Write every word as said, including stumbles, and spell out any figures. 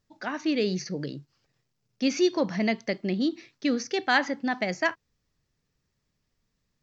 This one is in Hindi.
वो काफी रईस हो गई। किसी को भनक तक नहीं कि उसके पास इतना पैसा